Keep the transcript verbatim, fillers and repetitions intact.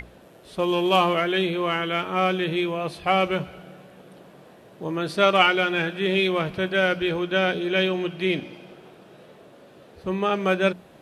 صلى الله عليه وعلى آله وأصحابه ومن سار على نهجه واهتدى بهداه إلى يوم الدين. ثم أما درس